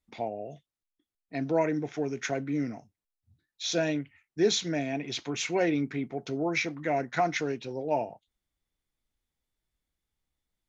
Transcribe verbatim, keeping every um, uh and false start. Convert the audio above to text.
Paul and brought him before the tribunal, saying, "This man is persuading people to worship God contrary to the law."